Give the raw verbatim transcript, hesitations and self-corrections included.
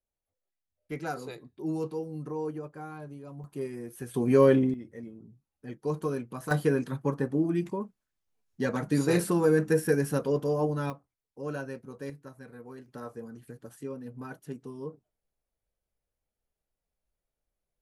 Que claro, Sí, hubo todo un rollo acá, digamos que se subió el, el, el costo del pasaje del transporte público y a partir de sí, eso obviamente se desató toda una ola de protestas, de revueltas, de manifestaciones, marcha y todo.